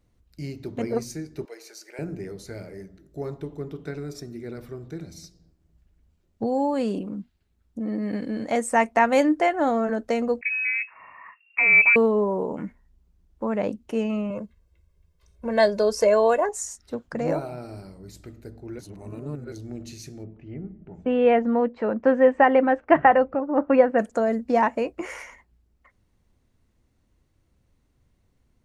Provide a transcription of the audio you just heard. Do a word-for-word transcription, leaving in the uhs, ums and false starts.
Y tu Me to- país es, tu país es grande, o sea, eh, ¿cuánto, cuánto tardas en llegar a fronteras? Uy, mm, exactamente no, no tengo por ahí que unas doce horas, yo creo. ¡Wow! Espectacular. No, no, no, no es muchísimo tiempo. Sí, es mucho. Entonces sale más caro como voy a hacer todo el viaje.